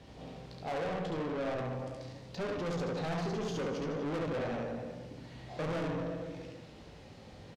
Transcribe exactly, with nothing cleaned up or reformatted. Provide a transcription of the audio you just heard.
I want to uh, take just a passage of Scripture and look at it. And then